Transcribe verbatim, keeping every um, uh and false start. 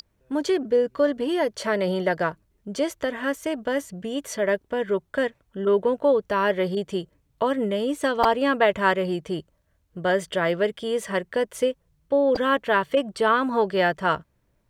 मुझे बिल्कुल भी अच्छा नहीं लगा जिस तरह से बस बीच सड़क पर रुककर लोगों को उतार रही थी और नई सवारियां बैठा रही थी। बस ड्राइवर की इस हरकत से पूरा ट्रैफिक जाम हो गया था।